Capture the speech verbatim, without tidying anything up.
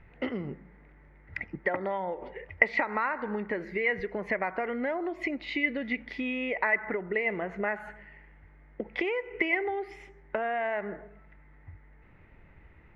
Então, não, é chamado muitas vezes de conservatório não no sentido de que há problemas, mas o que temos... Uh,